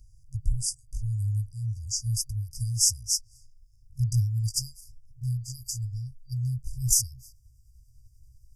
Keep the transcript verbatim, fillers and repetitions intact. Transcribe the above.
The person created images has three cases: the dominative, the adjectival, and the possessive.